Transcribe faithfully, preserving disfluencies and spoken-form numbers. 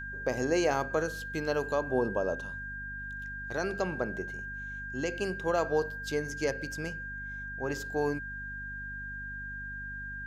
पहले यहाँ पर स्पिनरों का बोलबाला था, रन कम बनते थे, लेकिन थोड़ा बहुत चेंज किया पिच में और इसको